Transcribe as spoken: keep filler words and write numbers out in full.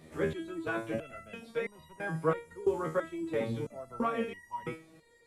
Richardson's After Dinner Mints, famous for their bright, cool, refreshing taste and variety.